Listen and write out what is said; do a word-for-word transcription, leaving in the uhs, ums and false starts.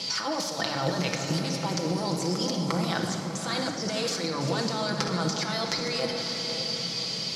Powerful analytics used by the world's leading brands. Sign up today for your one dollar per month trial period